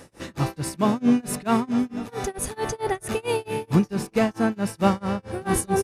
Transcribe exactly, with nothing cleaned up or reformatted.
auf das Morgen es kam. Und das heute das geht. Und das gestern das war, was uns